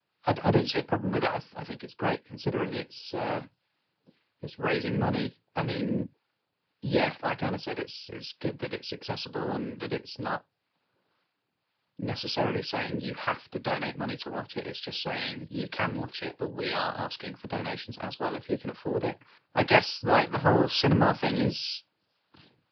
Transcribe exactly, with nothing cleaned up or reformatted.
I'd had a chip with us. I think it's great considering it's uh, it's raising money. I mean, yeah, like Anna said, it's it's good that it's accessible and that it's not necessarily saying you have to donate money to watch it. It's just saying you can watch it, but we are asking for donations as well if you can afford it. I guess like the whole cinema thing is